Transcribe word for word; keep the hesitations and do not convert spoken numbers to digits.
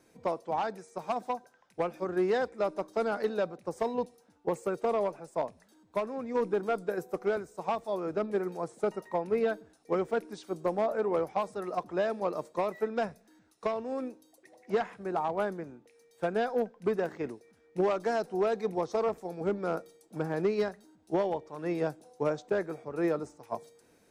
تعادي الصحافة، والحريات لا تقتنع إلا بالتسلط والسيطرة والحصار. قانون يهدر مبدأ استقلال الصحافة ويدمر المؤسسات القومية ويفتش في الضمائر ويحاصر الأقلام والأفكار في المهد. قانون يحمل عوامل فنائه بداخله. مواجهة واجب وشرف ومهمة مهنية ووطنية، وهاشتاج الحرية للصحافة.